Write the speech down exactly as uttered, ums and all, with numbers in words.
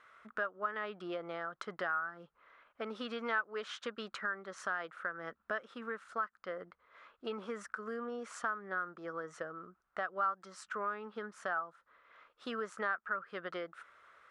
but one idea now, to die, and he did not wish to be turned aside from it, but he reflected, in his gloomy somnambulism, that while destroying himself, he was not prohibited